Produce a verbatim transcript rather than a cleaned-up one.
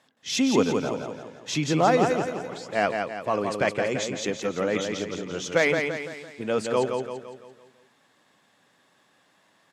She would have known. She denies it, of course. Now, following speculation, she said the relationship was under strain, you know, scope.